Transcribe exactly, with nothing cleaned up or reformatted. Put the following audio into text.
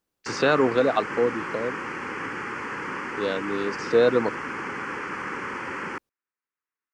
بس سعره غالي على الفاضي، فاهم؟ يعني السعر